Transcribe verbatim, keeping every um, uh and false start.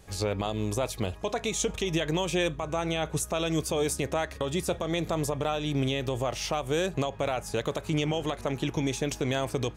że mam zaćmę. Po takiej szybkiej diagnozie, badaniach, ustaleniu co jest nie tak, rodzice, pamiętam, zabrali mnie do Warszawy na operację. Jako taki niemowlak tam kilkumiesięczny miałem wtedy